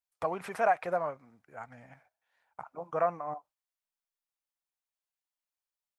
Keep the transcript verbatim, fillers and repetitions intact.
طويل في فرق كده ما يعني لونج ران اه